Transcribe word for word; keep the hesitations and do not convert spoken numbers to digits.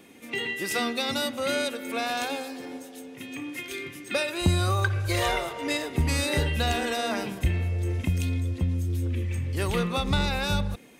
You're some kind of butterfly. Baby, you give me midnight. You whip up my apple.